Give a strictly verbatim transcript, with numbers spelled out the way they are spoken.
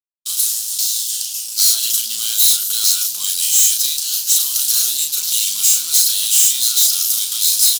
Сами поднимаются газоотбойные щиты, собраны они другие машины, стоящие за стартовой позицией.